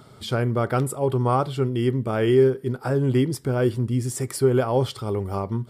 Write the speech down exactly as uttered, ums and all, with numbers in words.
scheinbar ganz automatisch und nebenbei in allen Lebensbereichen diese sexuelle Ausstrahlung haben.